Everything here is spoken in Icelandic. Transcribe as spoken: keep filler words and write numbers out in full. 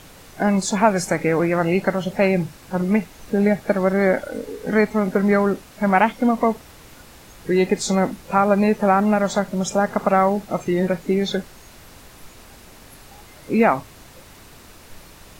En svo hafðist ekki og ég var líka rosa fegin. Það er miklu léttar að vera rithöfundur um jól þegar maður er ekki með bók. Og ég get svona talað niður til annar og sagt að maður slaka bara á af því ég er ekki í þessu. Já.